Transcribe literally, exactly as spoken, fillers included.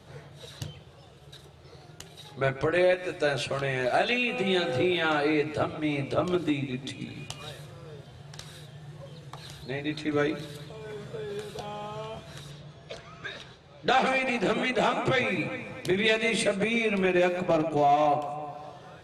मैं पढ़े ते तैं सुने अली दियां धियां ए धम्मी धमदी डिठी नहीं डिठी भाई दहवीं दी धम्मी धम पई बीबी अदी शबीर मेरे अकबर को आ